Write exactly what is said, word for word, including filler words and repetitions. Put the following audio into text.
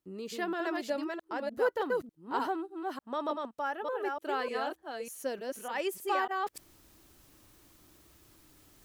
निशमनमिदम् अद्भुतम्! अहं मम परममित्राय सर्प्रैस्